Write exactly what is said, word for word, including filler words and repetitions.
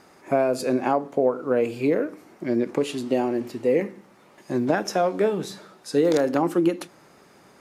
has an out port right here, and it pushes down into there, and that's how it goes. So yeah guys, don't forget to